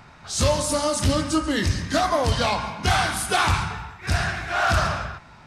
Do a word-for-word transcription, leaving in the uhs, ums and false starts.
So sounds good to me. Come on, y'all. Non-stop.